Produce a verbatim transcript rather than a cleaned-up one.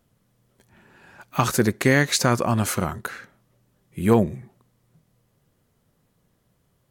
Achter de kerk staat Anne Frank, jong.